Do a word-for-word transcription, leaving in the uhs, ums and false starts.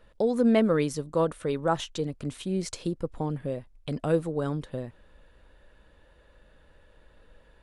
All the memories of Godfrey rushed in a confused heap upon her and overwhelmed her.